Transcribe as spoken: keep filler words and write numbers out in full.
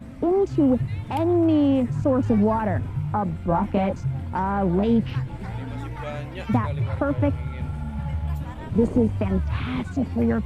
into any source of water, a bucket, a lake, that perfect, this is fantastic for your